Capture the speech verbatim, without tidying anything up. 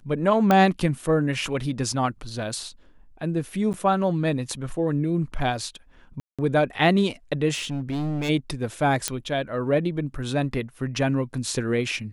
But no man can furnish what he does not possess, and the few final minutes before noon passed without any addition being made to the facts which had already been presented for general consideration.